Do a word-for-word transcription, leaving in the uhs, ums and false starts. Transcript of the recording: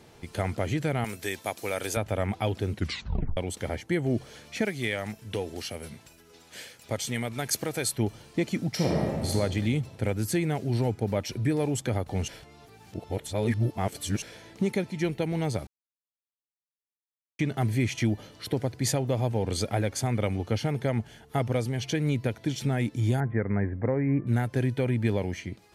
Kampazitaram, dy popularyzatoram autentycznego ruskiego śpiewu Siergiejem Dołuszewym. Пачнем, аднак, з протесту, які учора зладзілі традыцыйна ўжо побач беларускага консульства. Некалькі дзён таму назад Путін абвесціў, што падпісаў дагавор з Александрам Лукашэнкам аб размяшчэнні тактычнай ядзернай зброі на тэрыторыі Беларусі.